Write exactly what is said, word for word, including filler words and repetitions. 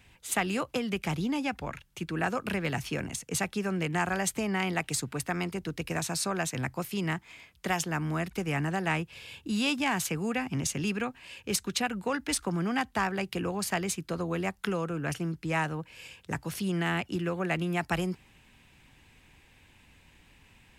salió el de Karina Yapor, titulado Revelaciones. Es aquí donde narra la escena en la que supuestamente tú te quedas a solas en la cocina tras la muerte de Ana Dalai y ella asegura, en ese libro, escuchar golpes como en una tabla y que luego sales y todo huele a cloro y lo has limpiado, la cocina, y luego la niña aparenta